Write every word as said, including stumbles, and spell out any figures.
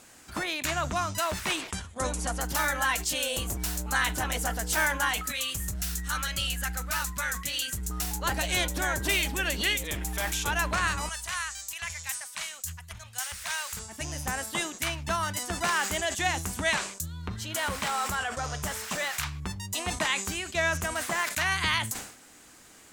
Cream in a one-go feet. Room starts to turn like cheese. My tummy starts to churn like grease. On my knees like a rubber piece. Like an intern tease with a heat infection. But I why on my tie, feel like I got the flu. I think I'm gonna throw. I think this not a stew. Ding dong, it's arrived in a dress. It's real. She don't know I'm on a rubber test trip. In the back to you girls, got my sack fast.